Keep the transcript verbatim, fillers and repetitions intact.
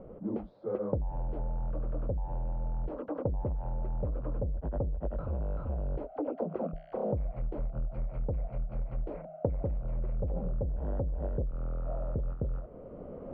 New sound.